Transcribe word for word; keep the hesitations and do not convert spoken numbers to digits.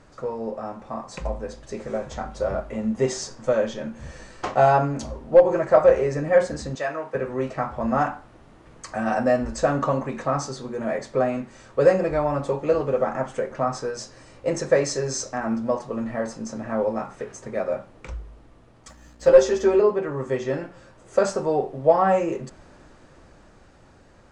Um, parts of this particular chapter in this version. Um, what we're going to cover is inheritance in general, a bit of a recap on that, uh, and then the term concrete classes we're going to explain. We're then going to go on and talk a little bit about abstract classes, interfaces, and multiple inheritance and how all that fits together. So let's just do a little bit of revision. First of all, why